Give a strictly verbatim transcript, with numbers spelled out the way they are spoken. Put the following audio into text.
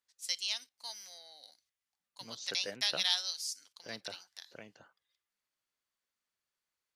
Serían como, como treinta setenta, grados, como treinta, treinta. treinta.